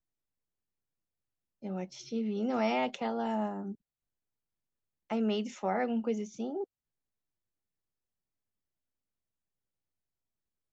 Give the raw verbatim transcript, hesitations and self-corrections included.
Eu Watch T V não é aquela I Made For, alguma coisa assim?